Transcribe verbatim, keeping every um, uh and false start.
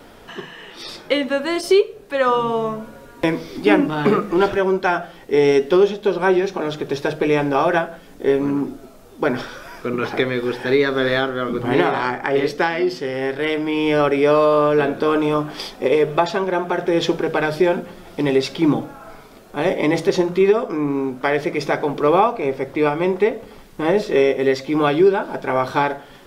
Entonces sí, pero... Eh, Jan, vale. Una pregunta. Eh, todos estos gallos con los que te estás peleando ahora, eh, bueno... bueno con los que me gustaría pelearme algún bueno, día. Ahí estáis, eh, Remy, Oriol, Antonio, eh, basan gran parte de su preparación en el esquimo, ¿vale? En este sentido, mmm, parece que está comprobado que efectivamente, ¿sabes? Eh, el esquimo ayuda a trabajar